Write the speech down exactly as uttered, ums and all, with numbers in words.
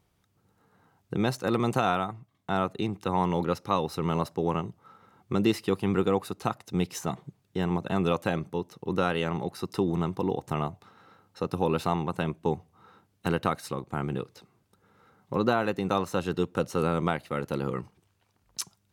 Det mest elementära är att inte ha några pauser mellan spåren. Men diskjockeyn brukar också taktmixa genom att ändra tempot och därigenom också tonen på låtarna så att det håller samma tempo eller taktslag per minut. Och det där lät inte alls särskilt upphetsat eller märkvärdigt, eller hur?